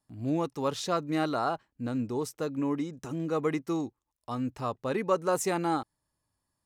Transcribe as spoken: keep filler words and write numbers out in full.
ಮೂವತ್ತ್ ವರ್ಷಾದ್ಮ್ಯಾಲ ನನ್ ದೋಸ್ತಗ್ ನೋಡಿ ದಂಗ ಬಡಿತು ಅಂಥಾಪರಿ ಬದ್ಲಾಸ್ಯಾನ.